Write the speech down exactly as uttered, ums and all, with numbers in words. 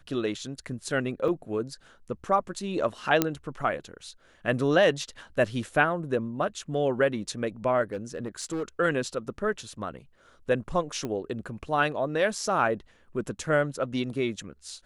speculations concerning Oakwoods the property of Highland proprietors, and alleged that he found them much more ready to make bargains and extort earnest of the purchase money, than punctual in complying on their side with the terms of the engagements,